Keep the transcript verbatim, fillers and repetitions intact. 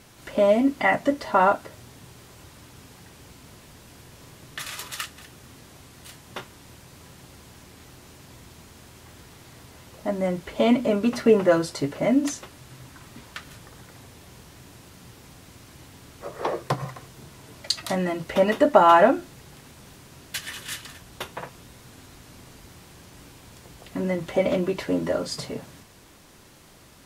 pin at the top, and then pin in between those two pins. And then pin at the bottom. And then pin in between those two.